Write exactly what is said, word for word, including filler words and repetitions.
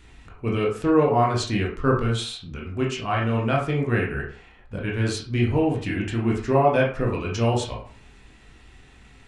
with a thorough honesty of purpose, than which I know nothing greater, that it has behoved you to withdraw that privilege also.